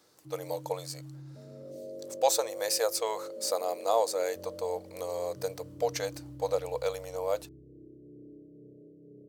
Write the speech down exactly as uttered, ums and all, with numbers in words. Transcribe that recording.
ktorý mal kolíziu. V posledných mesiacoch sa nám naozaj toto, tento počet podarilo eliminovať.